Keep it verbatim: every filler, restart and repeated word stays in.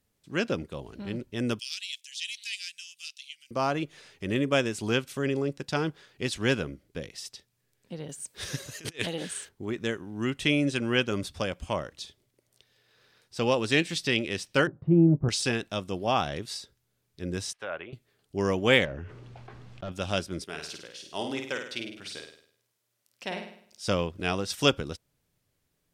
rhythm going. Mm. And in the body, if there's anything I know about the human body and anybody that's lived for any length of time, it's rhythm based. It is. It is. We, their routines and rhythms play a part. So what was interesting is thirteen percent of the wives in this study were aware of the husband's masturbation. Only thirteen percent. Okay. So now let's flip it. Let's